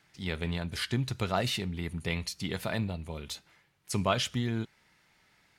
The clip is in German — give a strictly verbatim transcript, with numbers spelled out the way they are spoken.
ihr, wenn ihr an bestimmte Bereiche im Leben denkt, die ihr verändern wollt. Zum Beispiel